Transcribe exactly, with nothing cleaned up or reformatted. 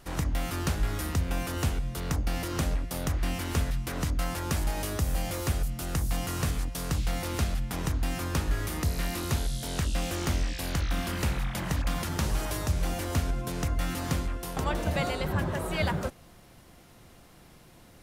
Molto belle le fantasie, la